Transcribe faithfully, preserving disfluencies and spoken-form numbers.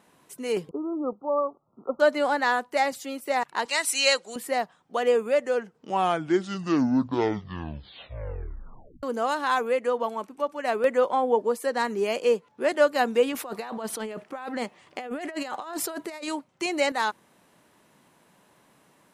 snake. Even you put something on our test string, say, I can see a good say, but a radio. Well, listen to the radio. You know how radio, but when people put a radio on, we'll go sit down there. Eh, radio can make you forget what's on your problem, and radio can also tell you things that